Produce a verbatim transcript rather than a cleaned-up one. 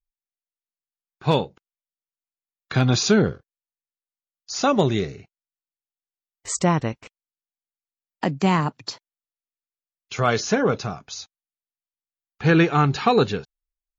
Pope. Connoisseur. Sommelier. Static. Adapt. Triceratops. Paleontologist.